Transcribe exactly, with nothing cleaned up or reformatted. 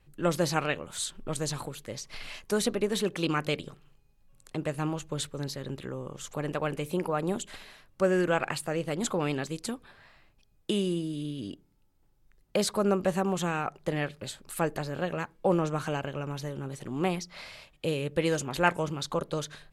los desarreglos, los desajustes. Todo ese periodo es el climaterio. Empezamos, pues pueden ser entre los cuarenta a cuarenta y cinco años, puede durar hasta diez años, como bien has dicho, y es cuando empezamos a tener pues, faltas de regla, o nos baja la regla más de una vez en un mes, eh, periodos más largos, más cortos,